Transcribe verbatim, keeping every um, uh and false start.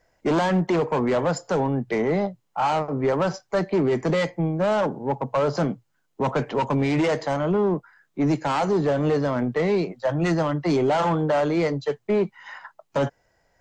ఇలాంటి ఒక వ్యవస్థ ఉంటే ఆ వ్యవస్థకి వ్యతిరేకంగా ఒక పర్సన్, ఒక ఒక మీడియా ఛానల్ ఇది కాదు జర్నలిజం అంటే, జర్నలిజం అంటే ఇలా ఉండాలి అని చెప్పి